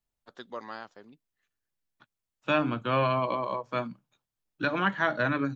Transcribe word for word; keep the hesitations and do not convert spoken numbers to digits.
هتكبر معاها، فاهمني؟ فاهمك اه اه اه اه فاهمك. لا معاك حق، انا